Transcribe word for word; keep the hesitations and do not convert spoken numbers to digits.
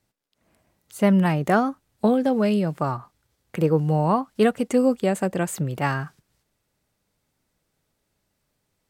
샘 라이더, All the Way Over, 그리고 More, 이렇게 두 곡 이어서 들었습니다.